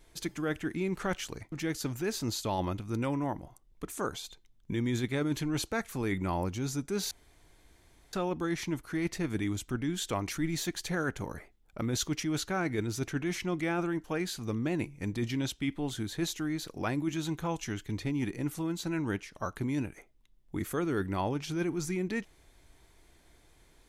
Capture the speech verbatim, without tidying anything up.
Artistic Director Ian Crutchley, subjects of this installment of the No Normal. But first, New Music Edmonton respectfully acknowledges that this celebration of creativity was produced on Treaty six territory. Amiskwaciwâskahikan is the traditional gathering place of the many Indigenous peoples whose histories, languages, and cultures continue to influence and enrich our community. We further acknowledge that it was the Indigenous